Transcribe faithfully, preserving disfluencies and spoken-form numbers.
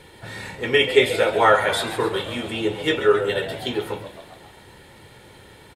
In many cases, that wire has some sort of a U V inhibitor in it to keep it from